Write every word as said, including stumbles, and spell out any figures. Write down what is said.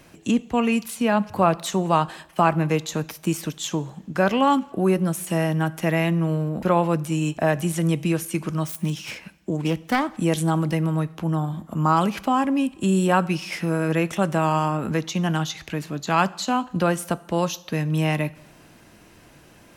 i policija koja čuva farme već od tisuću grla. Ujedno se na terenu provodi dizanje biosigurnosnih uvjeta, jer znamo da imamo i puno malih farmi i ja bih rekla da većina naših proizvođača doista poštuje mjere.